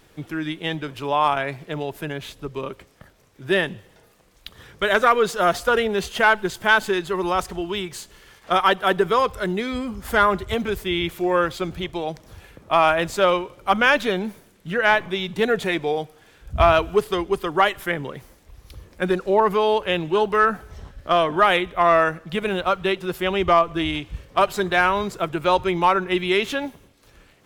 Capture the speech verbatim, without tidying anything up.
through the end of July, and we'll finish the book then. But as I was uh, studying this chapter, this passage over the last couple of weeks, uh, I, I developed a newfound empathy for some people. Uh, and so imagine you're at the dinner table uh, with the with the Wright family. And then Orville and Wilbur uh, Wright are giving an update to the family about the ups and downs of developing modern aviation.